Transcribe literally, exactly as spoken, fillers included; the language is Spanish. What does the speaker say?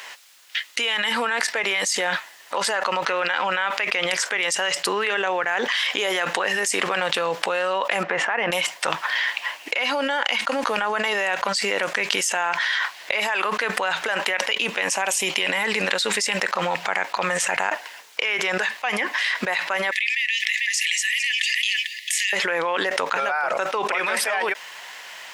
tienes una experiencia, o sea, como que una, una pequeña experiencia de estudio laboral y allá puedes decir, bueno, yo puedo empezar en esto. Es una, es como que una buena idea. Considero que quizá es algo que puedas plantearte y pensar si tienes el dinero suficiente como para comenzar a, eh, yendo a España. Ve a España primero, te especializas en algo y luego le tocas claro, la puerta a tu primo.